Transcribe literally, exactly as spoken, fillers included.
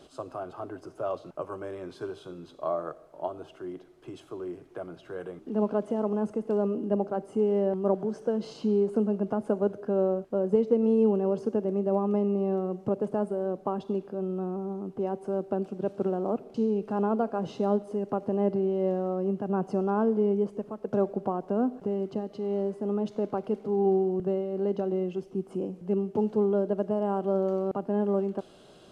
sometimes hundreds of thousands of Romanian citizens are on the street peacefully demonstrating. Democrația românească este o democrație robustă și sunt încântat să văd că zeci de mii, uneori sute de mii de oameni protestează pașnic în piață pentru drepturile lor. Și Canada, ca și alți parteneri internaționali, este foarte preocupată de ceea ce se numește pachetul de legi ale justiției. Din punctul de vedere al partenerilor internaționali,